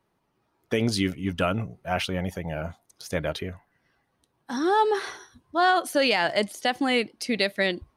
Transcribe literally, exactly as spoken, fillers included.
things you've you've done, Ashley? Anything uh, stand out to you? Um. Well, so yeah, it's definitely two different